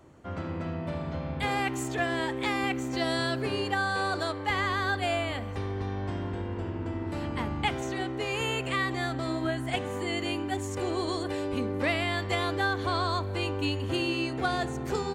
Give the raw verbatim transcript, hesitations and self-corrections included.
Extra, extra, read all about it. An extra big animal was exiting the school. He ran down the hall thinking he was cool.